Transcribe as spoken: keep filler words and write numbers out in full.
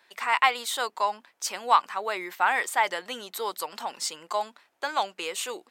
离开爱丽舍宫，前往他位于凡尔赛的另一座总统行宫——灯笼别墅，